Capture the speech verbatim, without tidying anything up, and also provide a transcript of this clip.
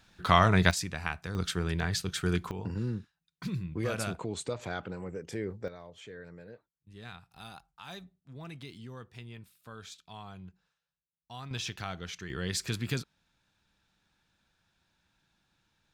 car, and I got to see the hat there. Looks really nice. Looks really cool. Mm-hmm. We but, got some uh, cool stuff happening with it too that I'll share in a minute. Yeah. Uh, I want to get your opinion first on, on the Chicago street race. Cause, because